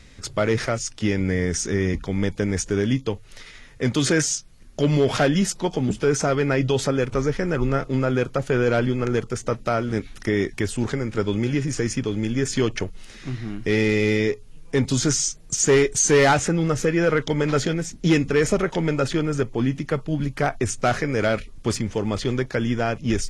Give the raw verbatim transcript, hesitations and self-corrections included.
exparejas quienes eh, cometen este delito. Entonces, como Jalisco, como ustedes saben, hay dos alertas de género, una, una alerta federal y una alerta estatal que, que surgen entre dos mil dieciséis y dos mil dieciocho. Uh-huh. Eh, entonces, se, se hacen una serie de recomendaciones y entre esas recomendaciones de política pública está generar, pues, información de calidad y, es,